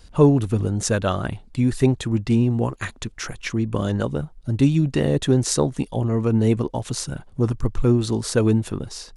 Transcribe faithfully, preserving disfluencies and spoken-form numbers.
"Hold, villain," said I, "do you think to redeem one act of treachery by another? And do you dare to insult the honour of a naval officer with a proposal so infamous?